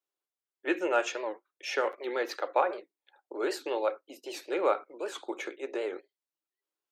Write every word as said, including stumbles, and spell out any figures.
Відзначимо, що німецька пані висунула і здійснила блискучу ідею.